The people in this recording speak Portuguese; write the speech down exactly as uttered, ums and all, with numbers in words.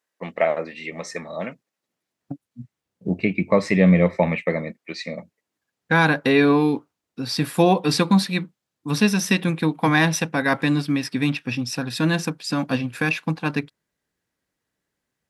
por um prazo de uma semana. O que que qual seria a melhor forma de pagamento para o senhor? Cara, eu se for se eu conseguir vocês aceitam que eu comece a pagar apenas no mês que vem? Tipo, a gente seleciona essa opção, a gente fecha o contrato aqui